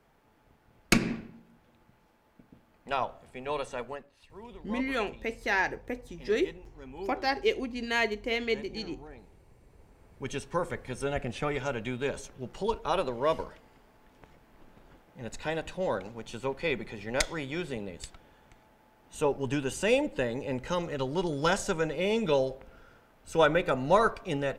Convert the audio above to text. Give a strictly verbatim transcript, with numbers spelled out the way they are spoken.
Now, if you notice, I went through the rubber million peccaɗo pecci joyi fotat e ujunnaji temedde ɗiɗi. Which is perfect, because then I can show you how to do this. We'll pull it out of the rubber. And it's kind of torn, which is okay because you're not reusing these. So we'll do the same thing and come at a little less of an angle so I make a mark in that